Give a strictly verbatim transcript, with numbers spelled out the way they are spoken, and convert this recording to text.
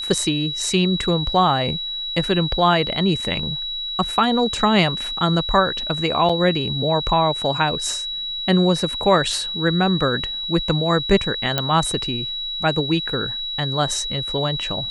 prophecy seemed to imply, if it implied anything, a final triumph on the part of the already more powerful house, and was of course remembered with the more bitter animosity by the weaker and less influential.